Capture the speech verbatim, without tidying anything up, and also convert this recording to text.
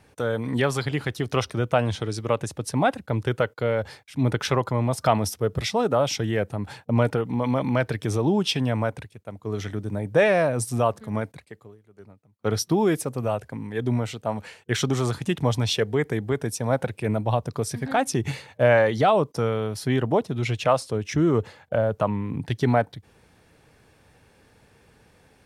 Я взагалі хотів трошки детальніше розібратись по цим метрикам. Ти так, ми так широкими мазками з тобою пройшли, да, що є там метр, метрики залучення, метрики, там, коли вже людина йде з додатком, метрики, коли людина там користується додатком. Я думаю, що там, якщо дуже захотіть, можна ще бити і бити ці метрики на багато класифікацій. Mm-hmm. Я от в своїй роботі дуже часто чую там такі метрики.